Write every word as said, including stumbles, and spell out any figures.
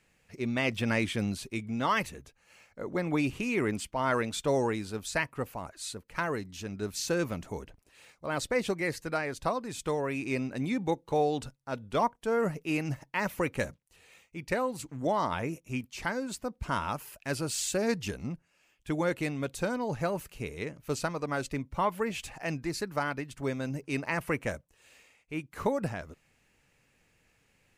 imaginations ignited when we hear inspiring stories of sacrifice, of courage and of servanthood. Well, our special guest today has told his story in a new book called A Doctor in Africa. He tells why he chose the path as a surgeon to work in maternal health care for some of the most impoverished and disadvantaged women in Africa. He could have